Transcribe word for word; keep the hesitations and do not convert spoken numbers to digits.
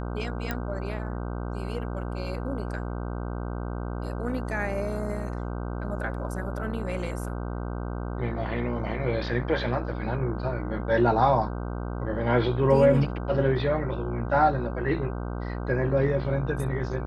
bien, bien podría vivir porque es única. Es única, es, es otra cosa, es otro nivel eso. Me imagino, me imagino, debe ser impresionante al final, ¿sabes? Ver la lava, porque al final eso tú lo ves en la televisión, en los documentales, en la película, tenerlo ahí de frente tiene que ser